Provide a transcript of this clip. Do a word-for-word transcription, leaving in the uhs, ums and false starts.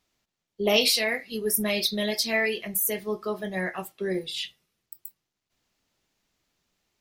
Later he was made military and civil governor of Bruges.